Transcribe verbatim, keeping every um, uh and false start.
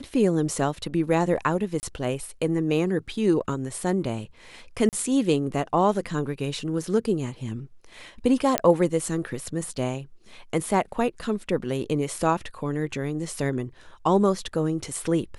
feel himself to be rather out of his place in the manor pew on the Sunday, conceiving that all the congregation was looking at him. But he got over this on Christmas Day, and sat quite comfortably in his soft corner during the sermon, almost going to sleep.